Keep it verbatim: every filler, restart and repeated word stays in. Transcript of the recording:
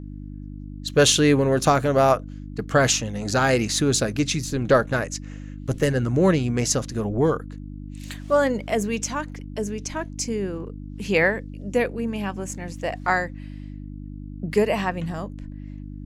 especially when we're talking about depression, anxiety, suicide. Get you through some dark nights. But then in the morning, you may still have to go to work. Well, and as we talk, as we talk to here, there we may have listeners that are good at having hope,